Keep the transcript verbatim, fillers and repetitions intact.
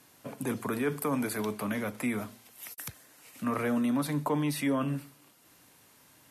del proyecto donde se votó negativa. Nos reunimos en comisión